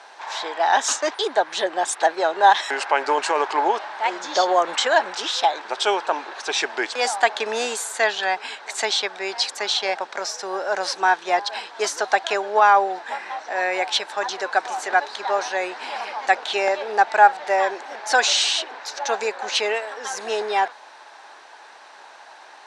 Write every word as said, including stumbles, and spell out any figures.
Pierwszy raz i dobrze nastawiona. Już Pani dołączyła do klubu? Tak, dzisiaj. Dołączyłam dzisiaj. Dlaczego tam chce się być? Jest takie miejsce, że chce się być, chce się po prostu rozmawiać. Jest to takie wow, jak się wchodzi do kaplicy Matki Bożej. Takie naprawdę coś w człowieku się zmienia.